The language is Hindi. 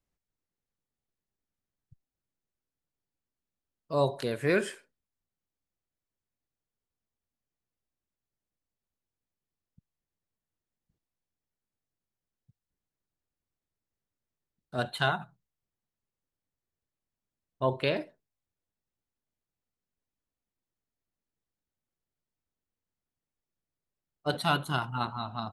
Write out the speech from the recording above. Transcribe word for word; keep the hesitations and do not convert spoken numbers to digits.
ओके फिर। अच्छा। ओके। अच्छा अच्छा, हाँ हाँ हाँ।